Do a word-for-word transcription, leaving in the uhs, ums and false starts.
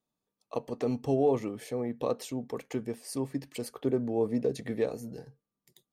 A potem położył się i patrzył uporczywie w sufit, przez który było widać gwiazdy.